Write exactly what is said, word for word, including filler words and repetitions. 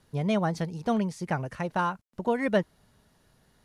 年内完成移动临时港的开发。不过日本